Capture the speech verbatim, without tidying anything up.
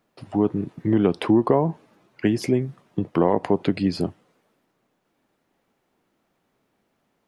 wurden Müller-Thurgau, Riesling und Blauer Portugieser.